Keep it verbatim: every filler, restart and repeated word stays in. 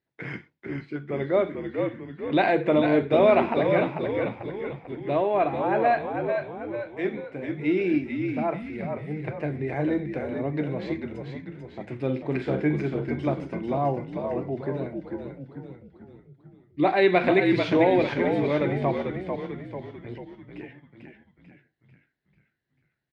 مش الدرجات درجات درجات لا انت لما بتدور على كده على كده بتدور على انت ايه تعرف يعني انت بتعمل ايه. هل انت راجل نشيط هتفضل كل شويه تنزل وتطلع تطلعه وتخرجه كده وكده لا يبقى خليك في الشواء والحاجات الصغيره دي طبعا.